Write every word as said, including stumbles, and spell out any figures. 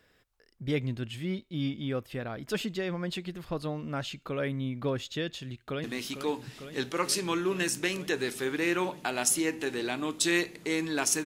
biegnie do drzwi i, i otwiera. I co się dzieje w momencie, kiedy wchodzą nasi kolejni goście, czyli kolejni... México, el próximo lunes veinte de febrero a las siete de la noche en la sede